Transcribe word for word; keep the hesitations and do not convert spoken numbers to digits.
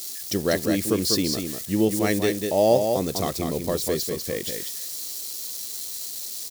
directly, directly from, from SEMA. You will, you will find, find it all on the Talking Mopars Facebook page. page.